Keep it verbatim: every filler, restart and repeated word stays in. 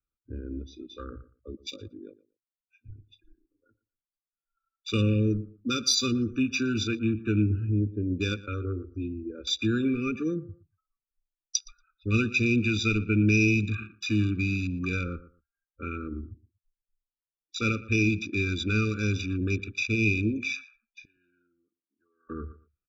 And this is our outside wheel. So that's some features that you can you can get out of the uh, steering module. Some other changes that have been made to the uh, um, setup page is now as you make a change to your